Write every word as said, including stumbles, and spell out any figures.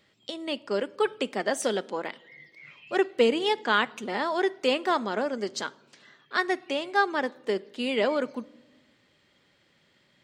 இன்னைக்கு ஒரு குட்டி கதை சொல்ல போறேன். ஒரு பெரிய காட்டுல ஒரு தேங்காய் மரம் இருந்துச்சான். அந்த தேங்காய் மரத்து கீழே ஒரு குட்டி